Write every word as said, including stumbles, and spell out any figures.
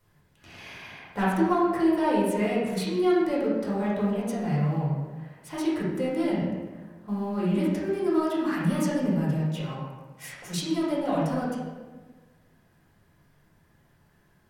다프트 펑크가 이제 구십 년대부터 활동을 했잖아요. 사실 그때는 어, 일렉트로닉 음악을 좀 많이 하자는 음악이었죠. 구십 년대는 얼터너티브